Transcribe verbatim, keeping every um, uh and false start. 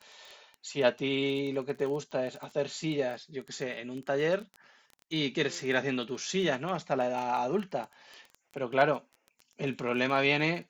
Si a ti lo que te gusta es hacer sillas, yo qué sé, en un taller y quieres seguir haciendo tus sillas, ¿no? Hasta la edad adulta. Pero claro, el problema viene